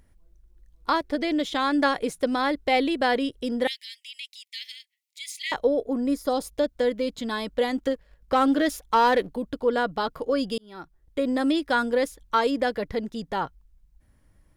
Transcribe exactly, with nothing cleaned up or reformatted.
हत्थ दे नशान दा इस्तेमाल पैह्‌ली बारी इंदिरा गांधी ने कीता हा जिसलै ओह् उन्नी सौ सत्ततर दे चुनाएं परैंत्त कांग्रेस आर गुट कोला बक्ख होई गेइयां ते नमीं कांग्रेस आई दा गठन कीता।